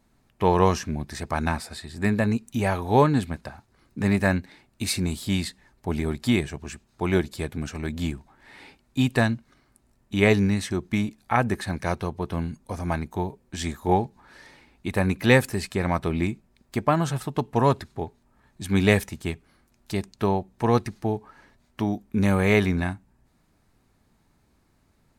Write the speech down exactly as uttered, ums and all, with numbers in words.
το ορόσημο της Επανάστασης, δεν ήταν οι αγώνες μετά, δεν ήταν οι συνεχείς πολιορκίες όπως η πολιορκία του Μεσολογγίου. Ήταν οι Έλληνες οι οποίοι άντεξαν κάτω από τον Οθωμανικό ζυγό, ήταν οι κλέφτες και οι αρματολοί, και πάνω σε αυτό το πρότυπο σμιλεύτηκε και το πρότυπο του νεοέλληνα